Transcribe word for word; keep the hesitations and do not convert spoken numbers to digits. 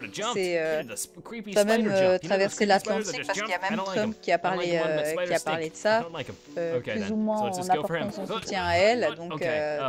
C'est euh, t'as même euh, traversé l'Atlantique parce qu'il y a même Trump qui a parlé, euh, qui a parlé de ça, euh, plus ou moins en apportant son soutien à elle. Donc, euh,